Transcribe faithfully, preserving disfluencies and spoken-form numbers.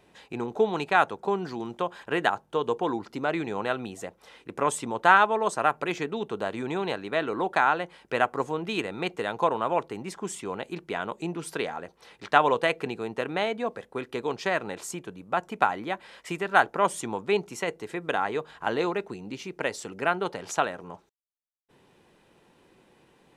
in un comunicato congiunto redatto dopo l'ultima riunione al Mise. Il prossimo tavolo sarà preceduto da riunioni a livello locale per approfondire e mettere ancora una volta in discussione il piano industriale. Il tavolo tecnico intermedio, per quel che concerne il sito di Battipaglia, si terrà il prossimo ventisette febbraio alle ore quindici presso il Grand Hotel Salerno.